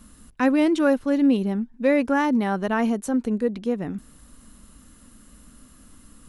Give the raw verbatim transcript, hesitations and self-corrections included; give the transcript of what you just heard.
I ran joyfully to meet him, very glad now that I had something good to give him.